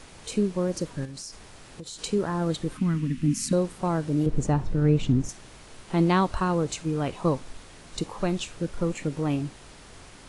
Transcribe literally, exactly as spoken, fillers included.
Two words of hers, which two hours before would have been so far beneath his aspirations, had now power to relight hope, to quench reproach or blame.